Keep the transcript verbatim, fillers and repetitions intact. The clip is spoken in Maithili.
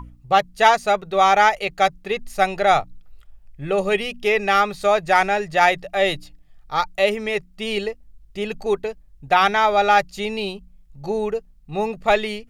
बच्चासभ द्वारा एकत्रित संग्रह, लोहड़ी के नामसँ जानल जाइत अछि आ एहिमे तिल, तिलकुट, दानावला चीनी, गुड़, मूंगफली